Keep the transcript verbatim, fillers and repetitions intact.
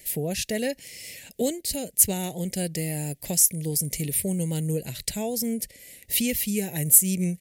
vorstelle. Und zwar unter der kostenlosen Telefonnummer null acht tausend, vier vier eins sieben,